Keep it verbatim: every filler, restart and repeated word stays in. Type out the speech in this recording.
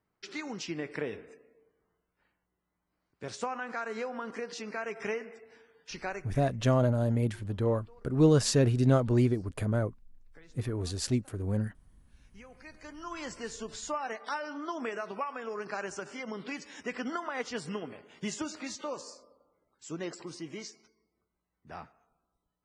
Știu în cine cred. Persoana în care eu mă încred și în care cred și care... With that, John and I made for the door, but Willis said he did not believe it would come out, if it was asleep for the winter. Eu cred că nu este sub soare alt nume dat oamenilor în care să fie mântuiți decât numai acest nume, Iisus Hristos. Sună exclusivist? Da.